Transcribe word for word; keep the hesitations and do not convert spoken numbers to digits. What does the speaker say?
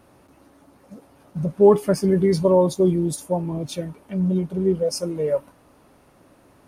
The port facilities were also used for merchant and military vessel layup.